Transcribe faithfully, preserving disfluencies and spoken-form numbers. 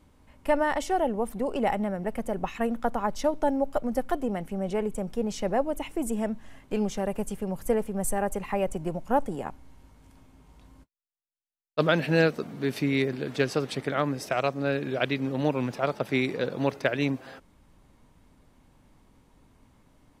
كما أشار الوفد إلى أن مملكة البحرين قطعت شوطا متقدما في مجال تمكين الشباب وتحفيزهم للمشاركة في مختلف مسارات الحياة الديمقراطية. طبعا احنا في الجلسات بشكل عام استعرضنا العديد من الأمور المتعلقة في أمور التعليم